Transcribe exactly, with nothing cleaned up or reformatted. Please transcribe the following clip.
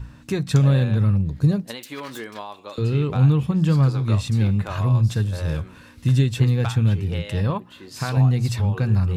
전화 연결하는 거 그냥 오늘 혼점하고 계시면 바로 문자 주세요. 디제이 천이가 전화 드릴게요. 사는 얘기 잠깐 나누고